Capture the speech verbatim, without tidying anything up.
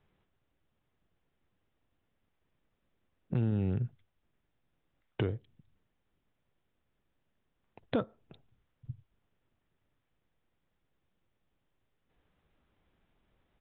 嗯，对，但